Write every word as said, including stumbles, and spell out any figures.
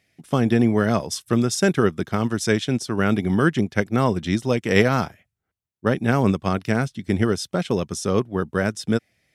find anywhere else from the center of the conversation surrounding emerging technologies like A I. Right now on the podcast, you can hear a special episode where Brad Smith